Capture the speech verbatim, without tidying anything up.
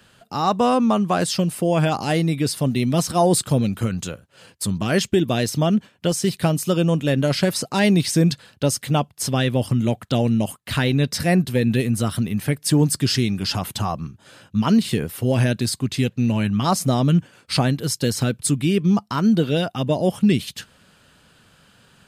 Aber man weiß schon vorher einiges von dem, was rauskommen könnte. Zum Beispiel weiß man, dass sich Kanzlerin und Länderchefs einig sind, dass knapp zwei Wochen Lockdown noch keine Trendwende in Sachen Infektionsgeschehen geschafft haben. Manche vorher diskutierten neuen Maßnahmen scheint es deshalb zu geben, andere aber auch nicht.